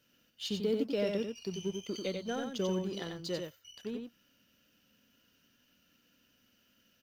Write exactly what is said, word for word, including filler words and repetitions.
She dedicated the book to Edna, Jody, and Jeff, three